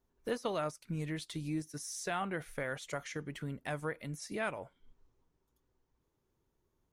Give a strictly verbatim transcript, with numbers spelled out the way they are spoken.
This allows commuters to use the sounder fare structure between Everett and Seattle.